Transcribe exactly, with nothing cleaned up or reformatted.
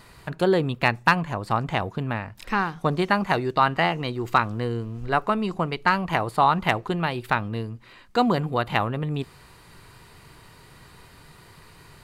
มันก็เลยมีการตั้งแถวซ้อนแถวขึ้นมาคนที่ตั้งแถวอยู่ตอนแรกเนี่ยอยู่ฝั่งหนึ่งแล้วก็มีคนไปตั้งแถวซ้อนแถวขึ้นมาอีกฝั่งหนึ่งก็เหมือนหัวแถวเนี่ยมันมี